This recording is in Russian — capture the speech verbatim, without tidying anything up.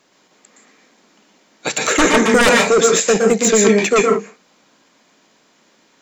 Открой нахуй страницу YouTube.